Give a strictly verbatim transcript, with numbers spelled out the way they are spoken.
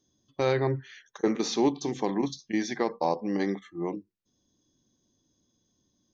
Trägern könnte so zum Verlust riesiger Datenmengen führen.